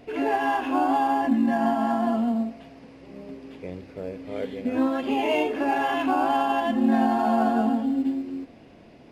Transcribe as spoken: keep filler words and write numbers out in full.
Can't cry hard enough. No, I can't cry hard enough.